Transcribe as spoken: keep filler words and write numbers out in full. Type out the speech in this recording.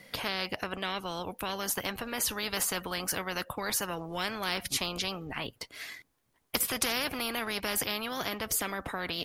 Keg of a novel follows the infamous Rivas siblings over the course of a one life-changing night. It's the day of Nina Rivas' annual end-of-summer party,